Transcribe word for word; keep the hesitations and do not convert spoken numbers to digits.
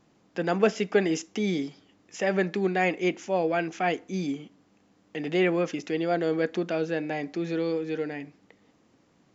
the number sequence is T seven two nine eight four one five E and the date of birth is twenty one November two thousand and nine two zero zero nine